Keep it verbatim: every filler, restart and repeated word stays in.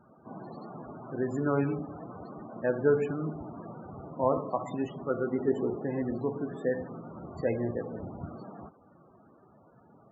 Resin oil absorption और oxidation पद्धति से सोचते हैं, जिनको फिक्स सेट चाहिए कहते हैं।